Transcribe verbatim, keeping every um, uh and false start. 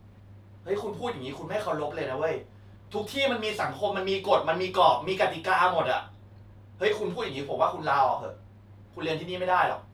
เฮ้ยคุณพูดอย่างนี้คุณไม่เคารพเลยนะเว้ยทุกที่มันมีสังคมมันมีกฎมันมีกรอบมีกติกาหมดอะเฮ้ยคุณพูดอย่างนี้ผมว่าคุณลาออกเถอะคุณเรียนที่นี่ไม่ได้หรอก